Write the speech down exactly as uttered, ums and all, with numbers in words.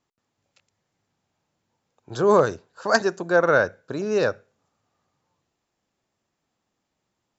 джой хватит угорать привет